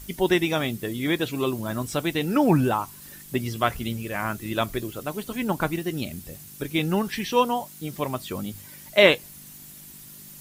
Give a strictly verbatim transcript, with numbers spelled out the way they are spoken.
ipoteticamente vivete sulla Luna e non sapete nulla degli sbarchi di migranti, di Lampedusa, da questo film non capirete niente, perché non ci sono informazioni. È